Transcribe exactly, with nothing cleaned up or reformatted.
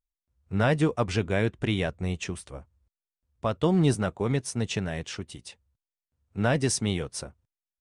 Надю обжигают приятные чувства. Потом незнакомец начинает шутить. Надя смеется.